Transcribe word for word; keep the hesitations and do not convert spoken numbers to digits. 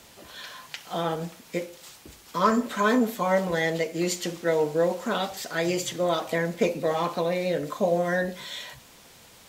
Um, it, on prime farmland that used to grow row crops, I used to go out there and pick broccoli and corn.